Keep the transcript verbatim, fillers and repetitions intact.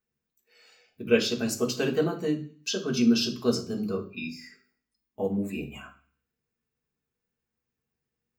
Wybraliście Państwo cztery tematy. Przechodzimy szybko zatem do ich omówienia.